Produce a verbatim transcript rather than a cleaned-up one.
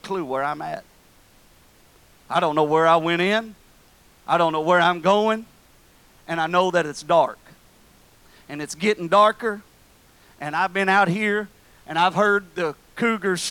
clue where I'm at. I don't know where I went in. I don't know where I'm going. And I know that it's dark. And it's getting darker. And I've been out here and I've heard the cougars